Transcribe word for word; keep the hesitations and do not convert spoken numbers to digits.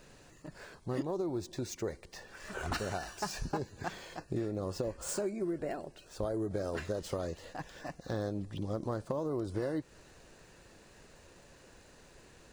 My mother was too strict, perhaps. You know, so. So you rebelled. So I rebelled. That's right. And my, my father was very